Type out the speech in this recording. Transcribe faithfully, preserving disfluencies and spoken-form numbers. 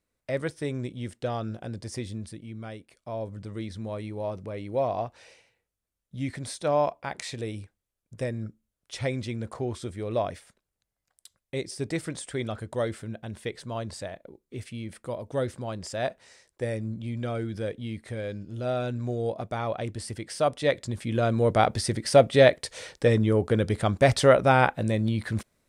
everything that you've done and the decisions that you make are the reason why you are where you are, you can start actually then changing the course of your life. It's the difference between like a growth and, and fixed mindset. If you've got a growth mindset, then you know that you can learn more about a specific subject. And if you learn more about a specific subject, then you're going to become better at that. And then you can